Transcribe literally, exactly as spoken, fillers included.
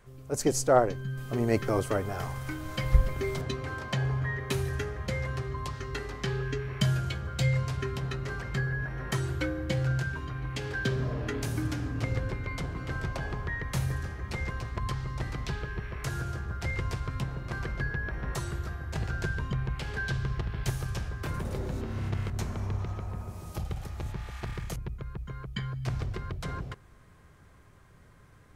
Let's get started. Let me make those right now.